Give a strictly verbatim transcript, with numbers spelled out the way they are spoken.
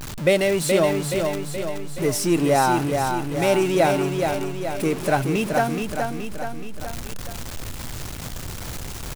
Venevisión, Venevisión, decirle a, a Meridiano, Meridiano que transmita, transmita, transmita, transmita.